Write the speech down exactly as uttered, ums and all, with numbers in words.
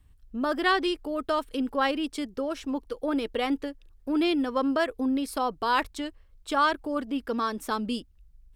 मगरा दी court of inquiry च दोशमुक्त होने परैंत्त, उ'नें नवंबर उन्नी सौ बाठ च चार कोर दी कमान सांभी।